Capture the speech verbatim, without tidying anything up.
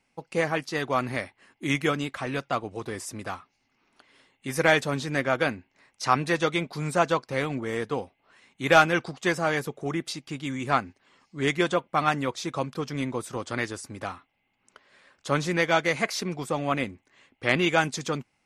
어떻게 할지에 관해 의견이 갈렸다고 보도했습니다. 이스라엘 전시내각은 잠재적인 군사적 대응 외에도 이란을 국제사회에서 고립시키기 위한 외교적 방안 역시 검토 중인 것으로 전해졌습니다. 전시내각의 핵심 구성원인 베니 간츠 전